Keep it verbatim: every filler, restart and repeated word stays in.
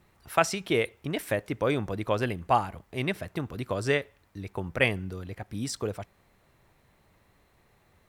fa sì che in effetti poi un po' di cose le imparo e in effetti un po' di cose le comprendo, le capisco, le faccio.